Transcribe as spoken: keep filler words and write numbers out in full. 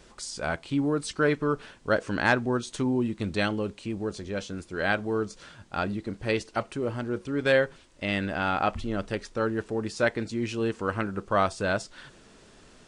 Uh, keyword scraper right from AdWords tool. You can download keyword suggestions through AdWords. Uh, you can paste up to one hundred through there, and uh, up to, you know, it takes thirty or forty seconds usually for one hundred to process.